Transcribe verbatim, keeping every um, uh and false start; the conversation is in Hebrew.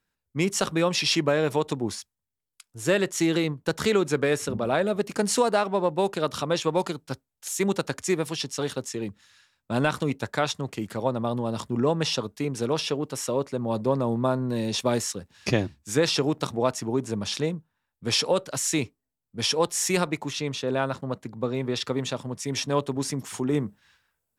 מי צריך ביום שישי בערב אוטובוס? זה לצעירים, תתחילו את זה בעשר בלילה, ותיכנסו עד ארבע בבוקר, עד חמש בבוקר, תשימו את התקציב איפה שצריך לצעירים. ואנחנו התעקשנו כעיקרון, אמרנו, אנחנו לא משרתים, זה לא שירות הסעות למועדון האומן שבע עשרה. כן. זה שירות תחבורה ציבורית, זה משלים, ושעות עשי, ושעות שיא הביקושים, שאליה אנחנו מתגברים, ויש קווים שאנחנו מוציאים שני אוטובוסים כפולים,